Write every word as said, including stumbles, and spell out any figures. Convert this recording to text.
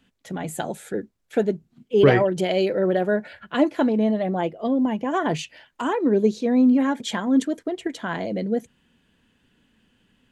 to myself for, for the eight right. hour day or whatever. I'm coming in and I'm like, oh my gosh, I'm really hearing you have a challenge with wintertime and with